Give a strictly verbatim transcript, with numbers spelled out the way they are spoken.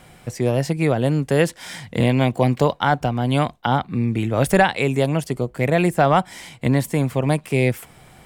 ciudades equivalentes en cuanto a tamaño a Bilbao. Este era el diagnóstico que realizaba en este informe que